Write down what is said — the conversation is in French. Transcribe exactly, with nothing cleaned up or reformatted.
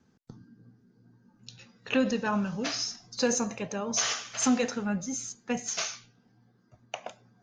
Clos de Barmerousse, soixante-quatorze, cent quatre-vingt-dix Passy